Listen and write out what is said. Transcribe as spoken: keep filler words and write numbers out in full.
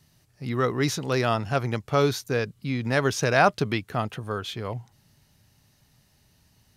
You wrote recently on Huffington Post that you never set out to be controversial.